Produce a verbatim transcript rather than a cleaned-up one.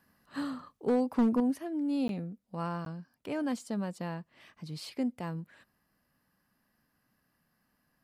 오공공삼 님, 와, 깨어나시자마자 아주 식은땀